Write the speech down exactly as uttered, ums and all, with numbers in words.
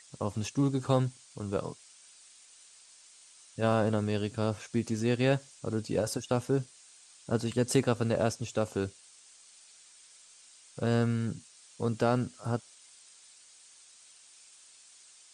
auf den Stuhl gekommen und wer, ja, in Amerika spielt die Serie, oder die erste Staffel. Also ich erzähle gerade von der ersten Staffel. Ähm, und dann hat